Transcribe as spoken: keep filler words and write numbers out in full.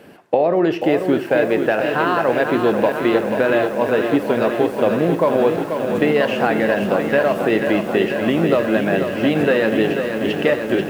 Arról is készült felvétel, három epizódba fér bele, az egy viszonylag hosszabb munka volt, bé es há gerenda, teraszépítés, lindablemez, zsindejezés és kettő